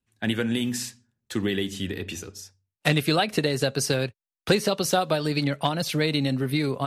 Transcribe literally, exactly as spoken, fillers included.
and even links to related episodes. And if you like today's episode, please help us out by leaving your honest rating and review on